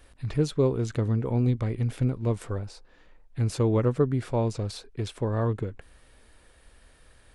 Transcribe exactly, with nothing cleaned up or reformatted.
and his will is governed only by infinite love for us, and so whatever befalls us is for our good.